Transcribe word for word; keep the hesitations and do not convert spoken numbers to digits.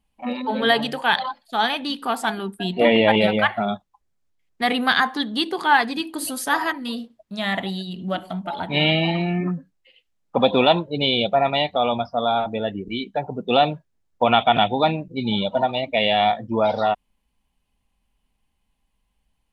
Pemula gitu Kak. Soalnya di kosan Lutfi itu Ya, ya, ya, ya. kebanyakan Ha. nerima atlet gitu Kak. Jadi kesusahan nih nyari buat tempat latihan. Hmm, kebetulan ini apa namanya kalau masalah bela diri kan kebetulan ponakan aku kan ini apa namanya kayak juara